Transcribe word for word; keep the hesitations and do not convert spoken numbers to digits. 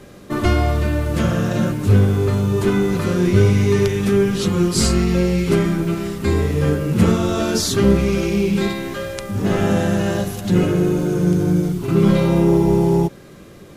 That through the years we'll see you in the sweet laughter glow.